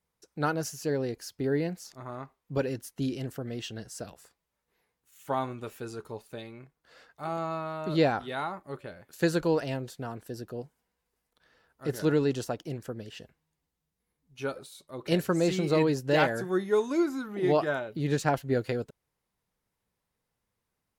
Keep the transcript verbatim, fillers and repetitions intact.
not necessarily experience, uh-huh. but it's the information itself. From the physical thing? Uh, yeah. Yeah? Okay. Physical and non-physical. Okay. It's literally just like information. Just, okay. Information's See, always it, there. That's where you're losing me well, again. You just have to be okay with it.